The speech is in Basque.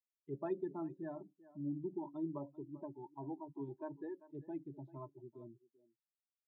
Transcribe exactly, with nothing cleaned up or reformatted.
Epaiketan zehar, munduko hainbat tokitako abokatu elkarteek epaiketa salatu zuten.